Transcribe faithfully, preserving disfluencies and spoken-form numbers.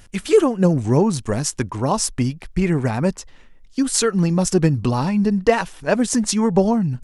If you don't know Rosebreast the Grosbeak, Peter Rabbit, you certainly must have been blind and deaf ever since you were born.